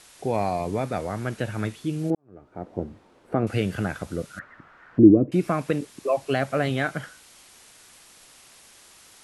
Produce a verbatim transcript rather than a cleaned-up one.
กว่าว่าแบบว่ามันจะทำให้พี่ง่วงเหรอครับผมฟังเพลงขณะขับรถหรือว่าพี่ฟังเป็นล็อกแรปอะไรเงี้ย